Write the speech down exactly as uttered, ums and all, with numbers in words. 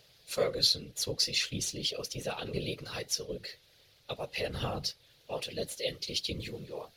Ferguson zog sich schließlich aus dieser Angelegenheit zurück, aber Panhard baute letztendlich den Junior.